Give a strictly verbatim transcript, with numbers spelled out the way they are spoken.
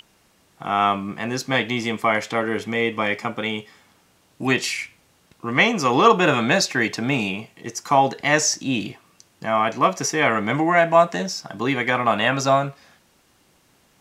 Um, and this magnesium fire starter is made by a company which remains a little bit of a mystery to me. It's called S E. Now, I'd love to say I remember where I bought this. I believe I got it on Amazon.